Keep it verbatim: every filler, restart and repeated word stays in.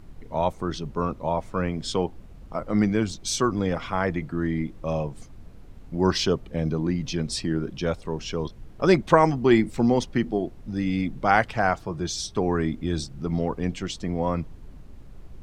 offers a burnt offering. So, I mean, there's certainly a high degree of worship and allegiance here that Jethro shows. I think probably for most people, the back half of this story is the more interesting one.